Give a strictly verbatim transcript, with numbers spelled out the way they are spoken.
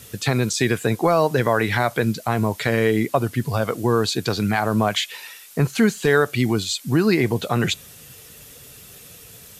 the tendency to think, well, they've already happened. I'm okay. Other people have it worse. It doesn't matter much. And through therapy was really able to understand